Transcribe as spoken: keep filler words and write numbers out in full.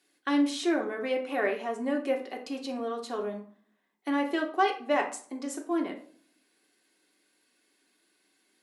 I'm sure Maria Perry has no gift at teaching little children, and I feel quite vexed and disappointed.